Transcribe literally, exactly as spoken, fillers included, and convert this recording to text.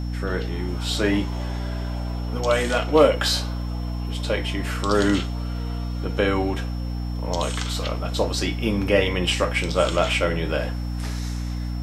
through it, you will see the way that works. Just takes you through the build like so. That's obviously in-game instructions that that's showing you there.